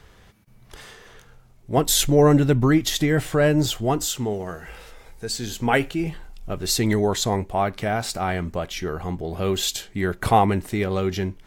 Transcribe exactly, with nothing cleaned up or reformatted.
Once more under the breach, dear friends, once more. This is Mikey of the Sing Your War Song podcast. I am but your humble host, your common theologian.